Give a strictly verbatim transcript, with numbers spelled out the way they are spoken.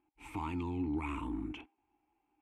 Final round.